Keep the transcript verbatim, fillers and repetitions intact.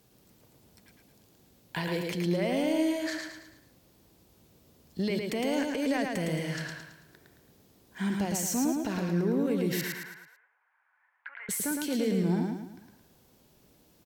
avec l'air, l'éther et la terre, en passant par l'eau et les feux. Cinq éléments